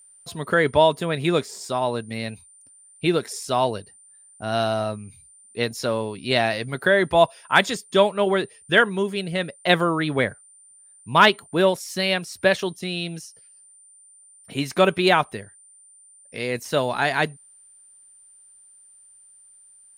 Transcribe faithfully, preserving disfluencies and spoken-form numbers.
McCrary Ball doing? He looks solid, man. He looks solid. Um, and so, yeah, McCrary Ball, I just don't know where they're moving him everywhere. Mike, Will, Sam, special teams. He's going to be out there. And so I, I